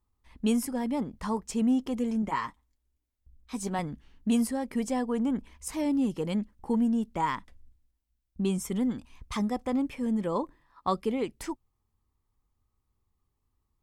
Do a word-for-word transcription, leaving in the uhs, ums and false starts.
민수가 하면 더욱 재미있게 들린다. 하지만 민수와 교제하고 있는 서연이에게는 고민이 있다. 민수는 반갑다는 표현으로 어깨를 툭